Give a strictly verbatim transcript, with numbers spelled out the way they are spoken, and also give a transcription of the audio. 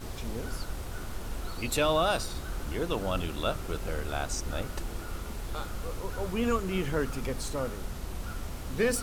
She is? You tell us. You're the one who left with her last night. Uh, we don't need her to get started. This